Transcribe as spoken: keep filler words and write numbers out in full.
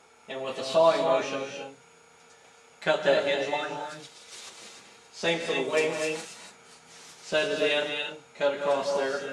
And with the sawing motion, cut that hinge line. Same for the wing. Set it in, cut across there.